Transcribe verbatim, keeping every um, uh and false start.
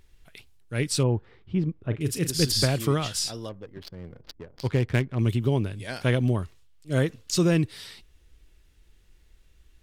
Right. So he's like, like it's, it's, it's bad huge. for us. I love that you're saying that. Yes. Okay. Can I, I'm going to keep going then. Yeah. I got more. All right. So then